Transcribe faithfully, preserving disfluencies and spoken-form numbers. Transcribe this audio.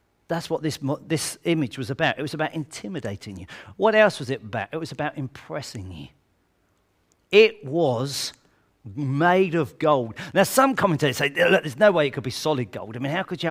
That's what this, this image was about. It was about intimidating you. What else was it about? It was about impressing you. It was made of gold. Now, some commentators say, look, there's no way it could be solid gold. I mean, how could you